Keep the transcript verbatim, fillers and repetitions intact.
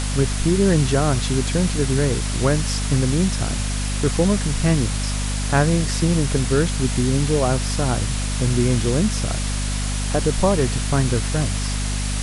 With Peter and John she returned to the grave, whence, in the meantime, her former companions, having seen and conversed with the angel outside and the angel inside, had departed to find their friends.